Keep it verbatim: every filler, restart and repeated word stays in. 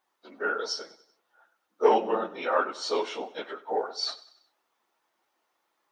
Embarrassing. Go learn the art of social intercourse.